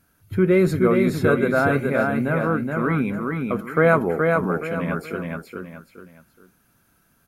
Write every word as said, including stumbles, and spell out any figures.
Two days ago, you said that I had never dreamed of travel, merchant answered.